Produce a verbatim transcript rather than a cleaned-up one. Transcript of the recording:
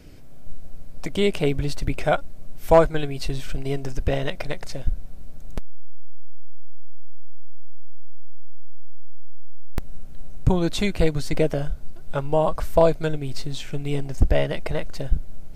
The gear cable is to be cut five millimeters from the end of the bayonet connector. Pull the two cables together and mark five millimeters from the end of the bayonet connector.